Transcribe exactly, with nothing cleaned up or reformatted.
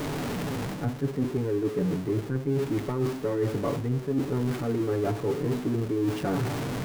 After taking a look at the database, we found stories about Vincent Ng, Halimah Yacob, and Soon Bin Chan.